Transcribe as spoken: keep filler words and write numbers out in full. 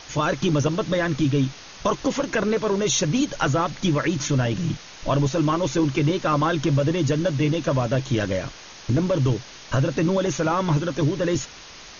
कुफार की मजम्मत बयान की गई और कुफर करने पर उन्हें शदीद अजाब की वईद सुनाई गई और मुसलमानों से उनके नेक अमाल के बदले जन्नत देने का वादा किया गया। नंबर दो, हजरत नूह अलैहिस्सलाम, हजरत हूद अलैहिस्सलाम